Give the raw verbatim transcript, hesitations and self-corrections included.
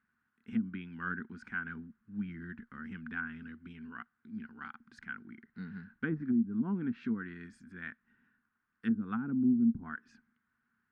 him being murdered was kind of weird, or him dying or being ro- you know robbed is kind of weird. Mm-hmm. Basically, the long and the short is, is that there's a lot of moving parts.